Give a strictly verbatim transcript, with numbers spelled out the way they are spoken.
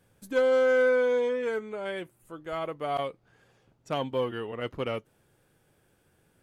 Day, and I forgot about Tom Bogert when I put out